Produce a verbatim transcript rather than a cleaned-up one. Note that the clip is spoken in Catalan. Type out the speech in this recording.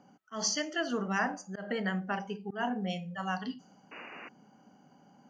Els centres urbans depenen particularment de l'agricultura.